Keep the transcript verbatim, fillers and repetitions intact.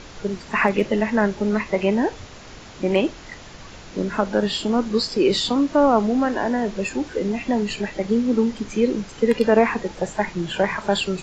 في الحاجات اللي احنا هنكون محتاجينها هناك ونحضر الشنط. بصي الشنطة عموما انا بشوف ان احنا مش محتاجين هدوم كتير، انت كده كده رايحة تتفسحي مش رايحة فاشن